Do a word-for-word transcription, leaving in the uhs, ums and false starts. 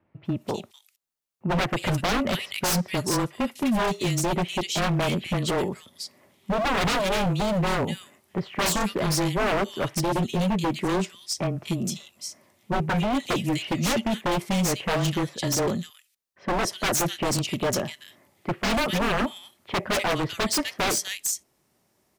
people. We have a combined experience of over fifty years in leadership and management roles. No matter when we know the struggles and rewards of leading individuals and teams. We believe that you should not be facing your challenges alone. So let's start this journey together. To find out more, check out our respective sites